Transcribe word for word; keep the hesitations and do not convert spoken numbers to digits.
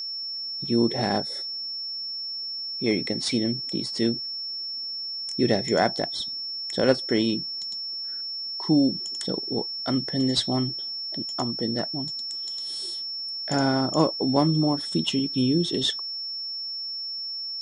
you would have, here you can see them, these two, you'd have your app tabs. So that's pretty cool. So we'll unpin this one and unpin that one. Uh, oh, one more feature you can use is